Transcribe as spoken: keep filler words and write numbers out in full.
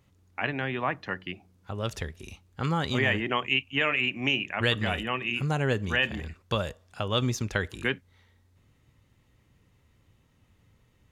I didn't know you liked turkey. I love turkey. I'm not. You oh know, yeah, you don't eat. You don't eat meat. I red forgot. Meat. You don't eat. I'm not a red meat red fan, meat. But I love me some turkey. Good.